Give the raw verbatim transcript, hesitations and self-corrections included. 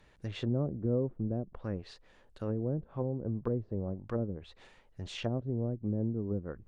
They should not go from that place till they went home embracing like brothers, and shouting like men delivered.